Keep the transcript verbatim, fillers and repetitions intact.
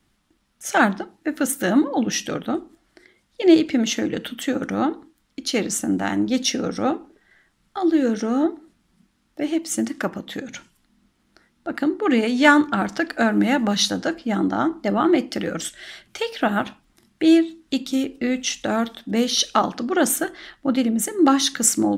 Sardım ve fıstığımı oluşturdum. Yine ipimi şöyle tutuyorum. İçerisinden geçiyorum. Alıyorum ve hepsini kapatıyorum. Bakın buraya yan artık örmeye başladık. Yandan devam ettiriyoruz. Tekrar bir, iki, üç, dört, beş, altı. Burası modelimizin baş kısmı